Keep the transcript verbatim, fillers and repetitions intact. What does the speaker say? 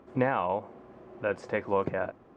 Now, let's take a look at